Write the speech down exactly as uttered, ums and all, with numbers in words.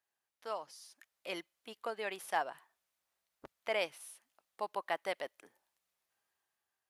dos. El Pico de Orizaba. tres. Popocatépetl.